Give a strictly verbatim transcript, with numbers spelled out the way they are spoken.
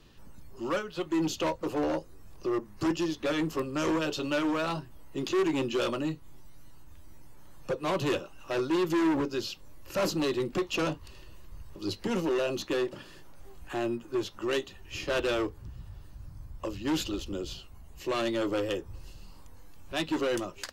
Roads have been stopped before. There are bridges going from nowhere to nowhere, including in Germany, but not here. I leave you with this fascinating picture of this beautiful landscape and this great shadow of uselessness flying overhead. Thank you very much.